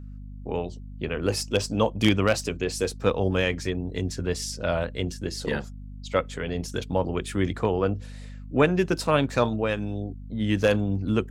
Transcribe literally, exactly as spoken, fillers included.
well, you know, let's let's not do the rest of this. Let's put all my eggs in into this uh, into this sort yeah. of structure and into this model, which is really cool. And when did the time come when you then looked